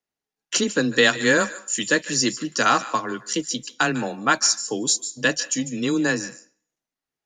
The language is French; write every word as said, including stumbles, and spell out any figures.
Kliffenberger fut accusé plus tard par le critique allemand Max Faust d'attitude néo-nazie.